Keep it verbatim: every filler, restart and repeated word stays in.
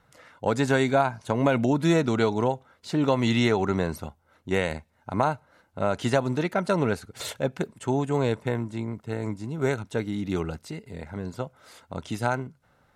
어제 저희가 정말 모두의 노력으로 실검 일 위에 오르면서 예 아마 어, 기자분들이 깜짝 놀랐을 거예요. 에프엠, 조종의 에프엠 대행진이 왜 갑자기 일 위에 올랐지? 예, 하면서 어, 기사 한